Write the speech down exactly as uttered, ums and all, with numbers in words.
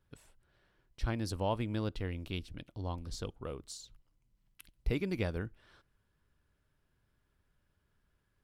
China's evolving military engagement along the Silk Roads. Taken together,